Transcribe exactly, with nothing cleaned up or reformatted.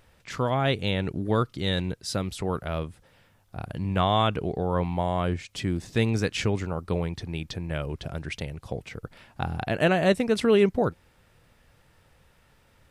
try and work in some sort of uh, nod or, or homage to things that children are going to need to know to understand culture. Uh, and and I, I think that's really important.